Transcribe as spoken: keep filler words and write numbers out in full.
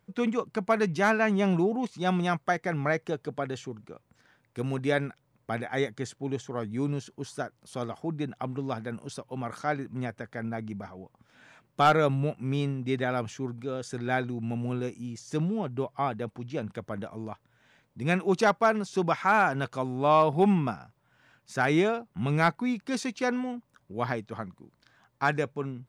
tunjuk kepada jalan yang lurus yang menyampaikan mereka kepada syurga. Kemudian pada ayat ke sepuluh surah Yunus, Ustaz Salahuddin Abdullah dan Ustaz Omar Khalid menyatakan lagi bahawa para mukmin di dalam syurga selalu memulai semua doa dan pujian kepada Allah dengan ucapan Subhanakallahumma, saya mengakui kesucianmu, wahai Tuhanku. Adapun